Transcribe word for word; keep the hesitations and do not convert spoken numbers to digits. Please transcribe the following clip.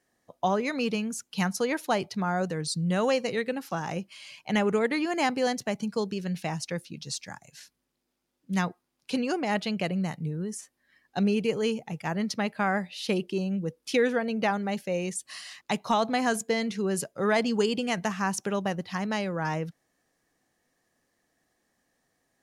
all your meetings, cancel your flight tomorrow. There's no way that you're going to fly. And I would order you an ambulance, but I think it'll be even faster if you just drive. Now, can you imagine getting that news? Immediately, I got into my car, shaking, with tears running down my face. I called my husband, who was already waiting at the hospital by the time I arrived.